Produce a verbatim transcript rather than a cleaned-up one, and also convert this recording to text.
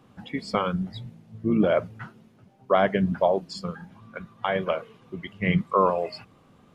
Two sons, Uleb Ragnvaldsson and Eilif, who became earls.